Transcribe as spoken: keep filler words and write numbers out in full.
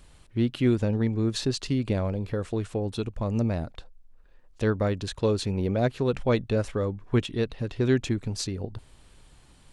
Rikyū then removes his tea gown and carefully folds it upon the mat, thereby disclosing the immaculate white death robe which it had hitherto concealed.